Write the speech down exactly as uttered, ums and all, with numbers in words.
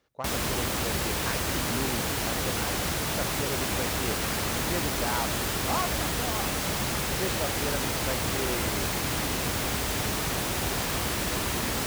Quarta-feira a gente vai ter Ice Blue Nacionais. Sexta-feira a gente vai ter Pedro Galo. Olha só! Sexta-feira a gente vai ter